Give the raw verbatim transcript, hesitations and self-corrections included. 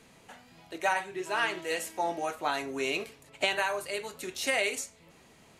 the guy who designed this foam board flying wing, and I was able to chase